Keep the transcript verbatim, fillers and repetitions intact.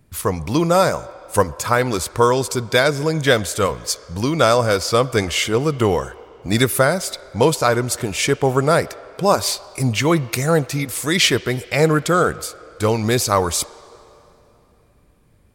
From Blue Nile. From timeless pearls to dazzling gemstones, Blue Nile has something she'll adore. Need it fast? Most items can ship overnight. Plus, enjoy guaranteed free shipping and returns. Don't miss our